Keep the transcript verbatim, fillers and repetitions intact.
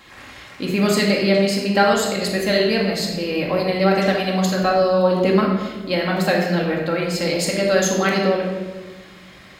Hicimos el, y a mis invitados, en especial el viernes, eh, hoy en el debate también hemos tratado el tema y además me está diciendo Alberto, oye, ese, ese secreto de sumario, todo